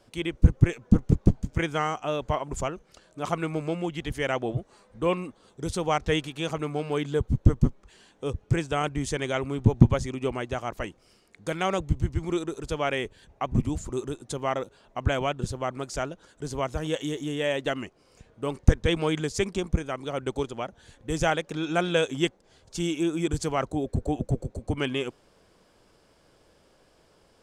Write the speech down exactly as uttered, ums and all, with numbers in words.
kii di président Pape Abdou Fall nga xam ne moom moom moo jiite FERA boobu doon recevoir tey ki nga xam ne moom mooy le président du Sénégal muy Bassirou Diomaye Diakhar Faye gannaaw nag bi bi mu recevoir Abdou Diouf recevoir Abdoulaye Wade recevoir Macky Sall recevoir sax Yaya Jammeh donc tey mooy le cinquième président bi nga xam ne da ko recevoir déjà rek lan la yëg ci recevoir ku ku ku ku mel ni